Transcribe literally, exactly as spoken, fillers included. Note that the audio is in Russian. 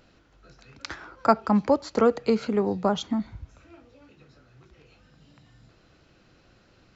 как компот строит эйфелеву башню